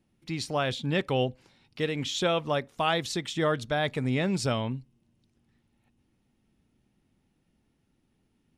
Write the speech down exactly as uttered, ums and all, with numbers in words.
slash nickel, getting shoved like five, six yards back in the end zone.